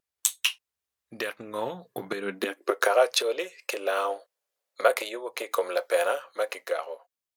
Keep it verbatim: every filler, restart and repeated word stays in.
Dek ngo obedo dek pa kaka coli ki lao ma kiyubo ki i kom lapena ma kigako.